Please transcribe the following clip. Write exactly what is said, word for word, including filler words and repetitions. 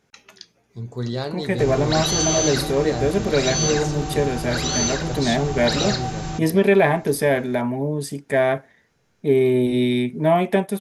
En quegli Como anni que te guarda venne más o menos la historia y todo eso, pero era un juego muy chévere, o sea, si tengo la oportunidad de jugarlo, y es muy relajante, o sea, la música, eh, no hay tantos